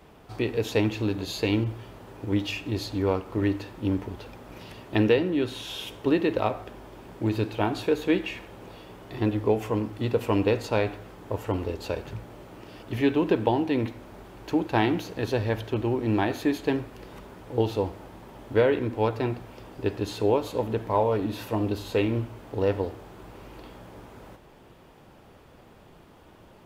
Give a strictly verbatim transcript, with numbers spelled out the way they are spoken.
be essentially the same, which is your grid input. And then you split it up with a transfer switch, and you go from either from that side or from that side. If you do the bonding two times, as I have to do in my system, also very important that the source of the power is from the same level.